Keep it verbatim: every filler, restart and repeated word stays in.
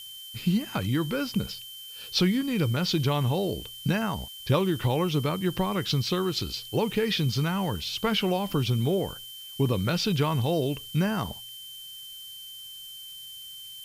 Yeah, your business. So you need a message on hold. Now, tell your callers about your products and services, locations and hours, special offers, and more with a message on hold now.